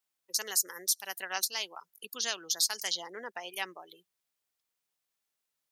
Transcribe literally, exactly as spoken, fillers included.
amb les mans per a treure'ls l'aigua i poseu-los a saltejar en una paella amb oli.